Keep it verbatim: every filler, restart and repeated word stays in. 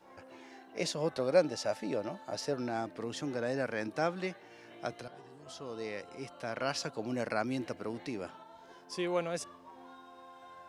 Eso es otro gran desafío, ¿no? Hacer una producción ganadera rentable a través del uso de esta raza como una herramienta productiva. Sí, bueno, es